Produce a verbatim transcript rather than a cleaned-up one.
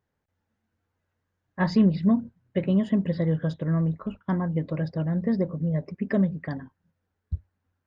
Asimismo, pequeños empresarios gastronómicos han abierto restaurantes de comida típica mexicana.